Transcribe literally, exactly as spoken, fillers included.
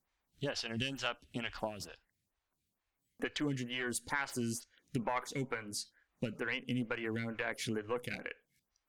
Yes, and it ends up in a closet. The two hundred years passes, the box opens, but there ain't anybody around to actually look at it.